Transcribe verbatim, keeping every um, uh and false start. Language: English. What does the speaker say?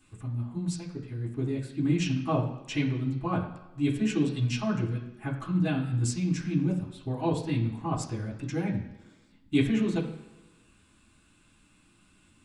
from the Home Secretary for the exhumation of Chamberlain's body. The officials in charge of it have come down in the same train with us. We're all staying across there at the Dragon. The officials have